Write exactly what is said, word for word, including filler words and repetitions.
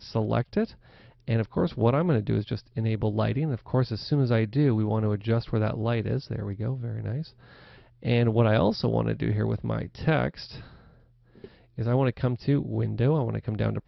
select it. And of course, what I'm going to do is just enable lighting. Of course, as soon as I do, we want to adjust where that light is. There we go. Very nice. And what I also want to do here with my text is I want to come to Window. I want to come down to